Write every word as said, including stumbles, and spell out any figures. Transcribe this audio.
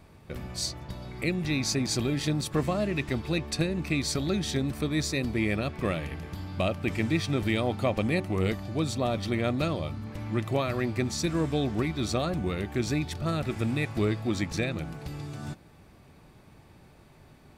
M G C Solutions provided a complete turnkey solution for this N B N upgrade, but the condition of the old copper network was largely unknown, requiring considerable redesign work as each part of the network was examined.